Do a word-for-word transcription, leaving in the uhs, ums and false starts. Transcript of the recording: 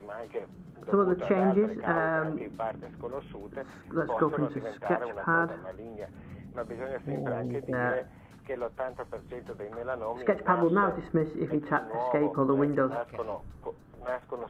ma anche some of the changes, um, in parte sconosciute, let's go from the Sketchpad. Ma bisogna sempre anche dire che l'ottanta per cento dei melanomi Sketchpad will now dismiss if you tap escape or the Windows nascono, nascono